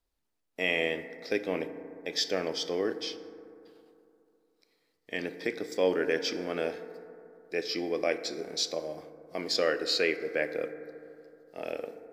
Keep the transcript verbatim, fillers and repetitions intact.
and click on external storage, and then pick a folder that you want to that you would like to install. I mean, sorry, to save the backup. Uh,